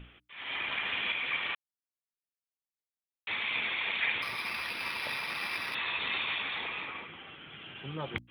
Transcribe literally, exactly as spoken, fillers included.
존나